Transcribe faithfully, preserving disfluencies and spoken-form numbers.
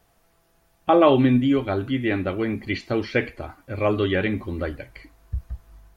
Hala omen dio Galbidean dagoen kristau sekta erraldoiaren kondairak.